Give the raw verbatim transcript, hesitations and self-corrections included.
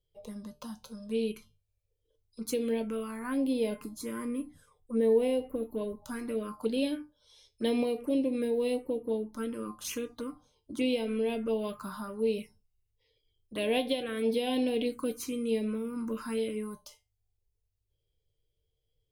pembe tatu mbili. Mti mraba wa rangi ya kijani umewekwa kwa upande wa kulia na mwekundu umewekwa kwa upande wa kushoto juu ya mraba wa kahawia. Daraja la njano liko chini ya maumbo haya yote.